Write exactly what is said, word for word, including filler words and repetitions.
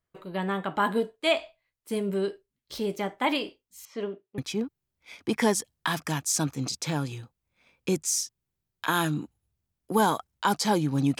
がなんかバグって全部消えちゃったりする。Aren't you? Because I've got something to tell you. It's, I'm, well, I'll tell you when you get